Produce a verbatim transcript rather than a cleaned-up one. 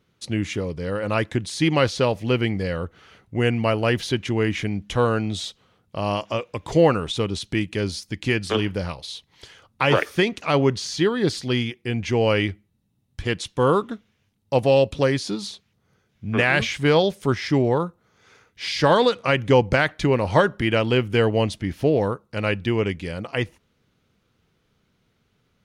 new show there, and I could see myself living there when my life situation turns uh, a, a corner, so to speak, as the kids leave the house. I right. think I would seriously enjoy Pittsburgh, of all places, mm-hmm. Nashville for sure. Charlotte, I'd go back to in a heartbeat. I lived there once before, and I'd do it again. I